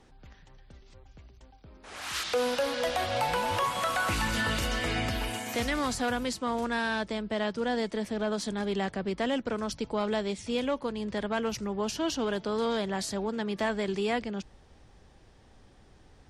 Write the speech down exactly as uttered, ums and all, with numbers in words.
Tenemos ahora mismo una temperatura de trece grados en Ávila capital. El pronóstico habla de cielo con intervalos nubosos, sobre todo en la segunda mitad del día, que nos